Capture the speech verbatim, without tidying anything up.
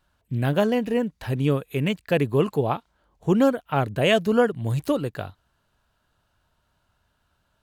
ᱱᱟᱜᱟᱞᱮᱱᱰ ᱨᱮᱱ ᱛᱷᱟᱹᱱᱤᱭᱚ ᱮᱱᱮᱡ ᱠᱟᱹᱨᱤᱜᱚᱞ ᱠᱚᱣᱟᱜ ᱦᱩᱱᱟᱹᱨ ᱟᱨ ᱫᱟᱭᱟ ᱫᱩᱞᱟᱹᱲ ᱢᱚᱦᱤᱛᱚᱜ ᱞᱮᱠᱟ ᱾